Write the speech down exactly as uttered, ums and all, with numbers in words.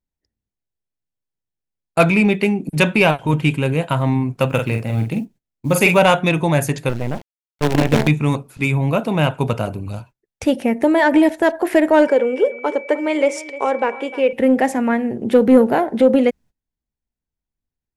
अगली मीटिंग जब भी आपको ठीक लगे हम तब रख लेते हैं मीटिंग। बस एक बार आप मेरे को मैसेज कर देना, तो मैं ठीक जब है। भी फ्री होऊंगा तो मैं आपको बता दूंगा। ठीक है, तो मैं अगले हफ्ते आपको फिर कॉल करूंगी, और तब तक मैं लिस्ट और बाकी केटरिंग का सामान जो भी होगा, जो भी